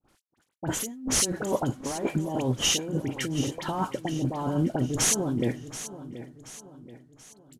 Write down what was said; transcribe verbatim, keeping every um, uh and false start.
A thin circle of bright metal showed between the top and the bottom of the cylinder.